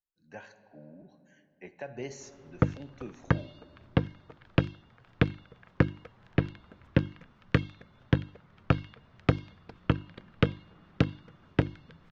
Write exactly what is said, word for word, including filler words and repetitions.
d'Harcourt est abbesse de Fontevraud.